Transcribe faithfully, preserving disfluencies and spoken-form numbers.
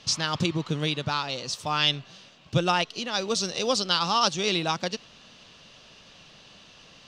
Now people can read about it, it's fine. But like, you know, it wasn't it wasn't that hard really. Like I just